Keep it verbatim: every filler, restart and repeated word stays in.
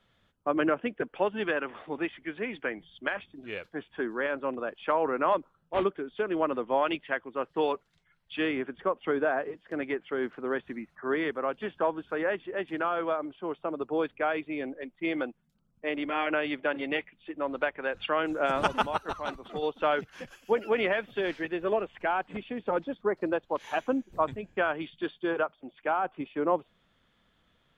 I mean, I think the positive out of all this, because he's been smashed in yep. the first two rounds onto that shoulder, and I'm, I looked at certainly one of the Viney tackles, I thought, gee, if it's got through that, it's going to get through for the rest of his career. But I just obviously, as, as you know, I'm sure some of the boys, Gazy and, and Tim and Andy Marino, you've done your neck sitting on the back of that throne uh, on the microphone before. So when, when you have surgery, there's a lot of scar tissue. So I just reckon that's what's happened. I think uh, he's just stirred up some scar tissue. And obviously,